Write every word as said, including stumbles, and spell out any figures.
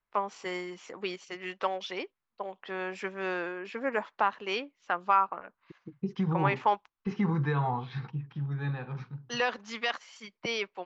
Bon, c'est, c'est- oui, c'est du danger. Donc, euh, je veux, je veux leur parler, savoir euh, Qu'est-ce qui comment ils vous, font qu'est-ce qui vous dérange? Qu'est-ce qui vous énerve? leur diversité. Pour